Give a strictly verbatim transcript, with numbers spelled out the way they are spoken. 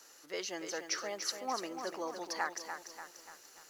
Visions are transforming the global tax.